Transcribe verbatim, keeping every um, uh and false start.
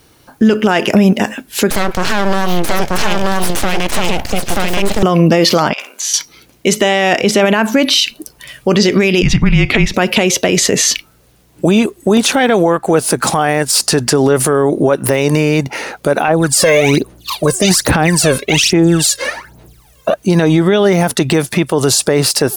look like? I mean, uh, for example, how long, for example, how long trying to take along those lines? Is there is there an average, or does it really is it really a case by case basis? We we try to work with the clients to deliver what they need, but I would say with these kinds of issues, uh, you know, you really have to give people the space to